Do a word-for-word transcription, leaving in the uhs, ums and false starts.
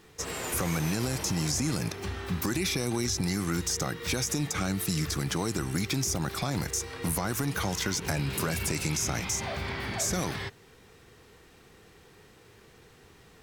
From Manila to New Zealand, British Airways' new routes start just in time for you to enjoy the region's summer climates, vibrant cultures, and breathtaking sights. So,